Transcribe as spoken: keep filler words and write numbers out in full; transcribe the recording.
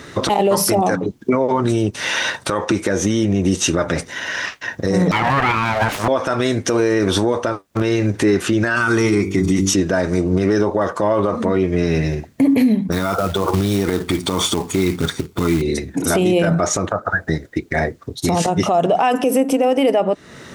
Eh, lo troppe so. interruzioni, troppi casini, dici vabbè, eh, Mm. allora svuotamento, e- svuotamente finale che dici dai mi, mi vedo qualcosa, poi mi- me ne vado a dormire piuttosto che perché poi la vita è Sì, abbastanza frenetica, ecco, sono quindi d'accordo. Anche se ti devo dire, dopo